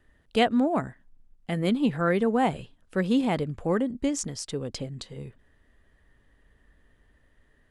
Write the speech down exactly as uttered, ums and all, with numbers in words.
Get more. And then he hurried away, for he had important business to attend to.